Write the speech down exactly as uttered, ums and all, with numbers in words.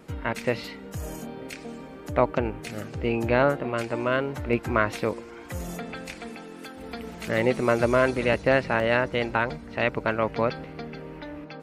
akses token. Nah, tinggal teman-teman klik masuk. Nah, ini teman-teman pilih aja saya centang, saya bukan robot.